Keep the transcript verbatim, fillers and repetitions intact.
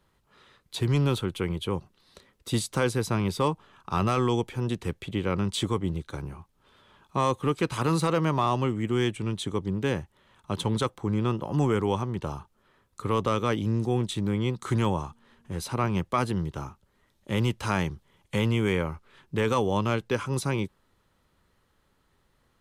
재밌는 설정이죠. 디지털 세상에서 아날로그 편지 대필이라는 직업이니까요. 아, 그렇게 다른 사람의 마음을 위로해주는 직업인데 아, 정작 본인은 너무 외로워합니다. 그러다가 인공지능인 그녀와 사랑에 빠집니다. Anytime, anywhere, 내가 원할 때 항상